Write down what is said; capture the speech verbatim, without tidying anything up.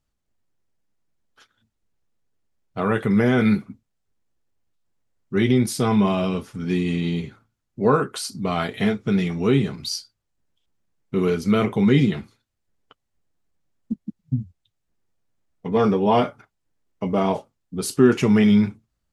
I recommend reading some of the works by Anthony Williams, who is medical medium. I've learned a lot about the spiritual meaning